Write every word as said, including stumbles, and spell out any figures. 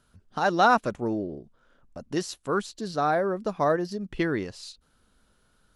I laugh at rule, but this first desire of the heart is imperious.